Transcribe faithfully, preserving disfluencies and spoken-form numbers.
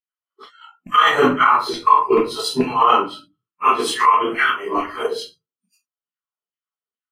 Mayhem bounces upwards a small amount and destroy an enemy like this.